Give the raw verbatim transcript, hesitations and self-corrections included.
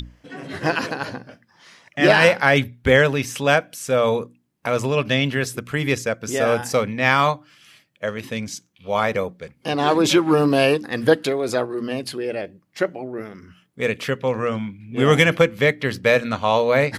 And yeah. I, I barely slept, so I was a little dangerous the previous episode. Yeah. So now everything's wide open. And I was your roommate, and Victor was our roommate, so we had a triple room. We had a triple room. Yeah. We were going to put Victor's bed in the hallway,